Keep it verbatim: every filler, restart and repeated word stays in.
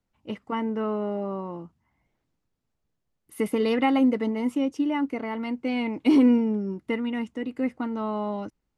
Es cuando se celebra la independencia de Chile, aunque realmente en, en términos históricos es cuando